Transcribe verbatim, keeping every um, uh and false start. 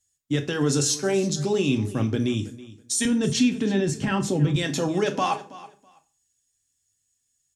Yet there was a strange gleam from beneath. Soon the chieftain and his council began to rip off